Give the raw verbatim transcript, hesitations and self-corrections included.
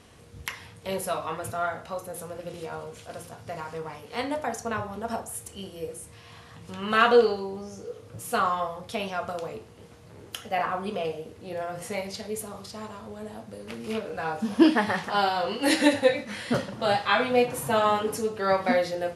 And so I'm gonna start posting some of the videos of the stuff that I've been writing. And the first one I want to post is my boo's song Can't Help But Wait that I remade. You know what I'm saying? Trey song, shout out, what up, boo? No. um, but I remade the song to a girl version of